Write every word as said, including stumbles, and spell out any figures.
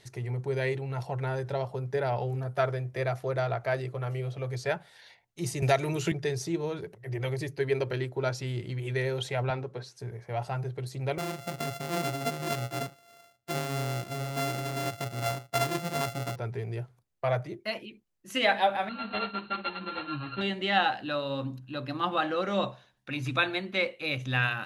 Es que yo me pueda ir una jornada de trabajo entera o una tarde entera fuera a la calle con amigos o lo que sea, y sin darle un uso intensivo, porque entiendo que si estoy viendo películas y, y videos y hablando, pues se, se baja antes, pero sin darle... importante hoy en día. ¿Para ti? Eh, y- sí, a, a mí me parece exactamente lo mismo. Hoy en día lo, lo que más valoro principalmente es la,